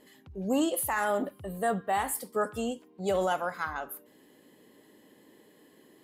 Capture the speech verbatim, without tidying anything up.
we found the best brookie you'll ever have.